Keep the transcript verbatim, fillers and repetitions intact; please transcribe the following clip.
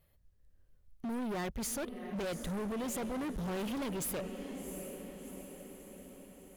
মোৰ ইয়াৰ পিছত বেট ধৰিবলৈ যাবলৈ ভয়হে লাগিছে।